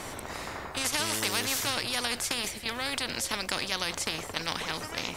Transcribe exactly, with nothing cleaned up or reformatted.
He's healthy. When you've got yellow teeth, if your rodents haven't got yellow teeth, they're not healthy.